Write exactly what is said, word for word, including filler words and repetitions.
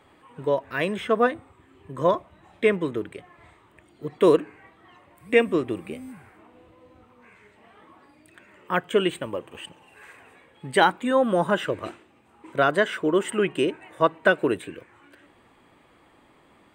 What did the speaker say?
গ আইনসভায়, ঘ টেম্পল দুর্গে। উত্তর টেম্পল দুর্গে। আটচল্লিশ নম্বর প্রশ্ন, জাতীয় মহাসভা রাজা ষোড়শ লুইকে হত্যা করেছিল।